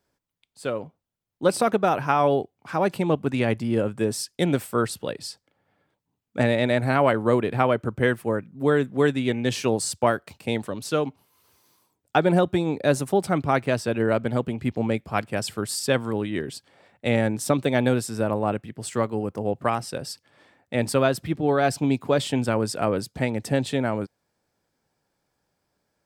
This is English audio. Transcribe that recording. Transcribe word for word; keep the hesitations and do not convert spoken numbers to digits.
So let's talk about how, how I came up with the idea of this in the first place, and, and, and how I wrote it, how I prepared for it, where, where the initial spark came from. So I've been helping, as a full-time podcast editor, I've been helping people make podcasts for several years. And something I noticed is that a lot of people struggle with the whole process. And so as people were asking me questions, I was I was paying attention. I was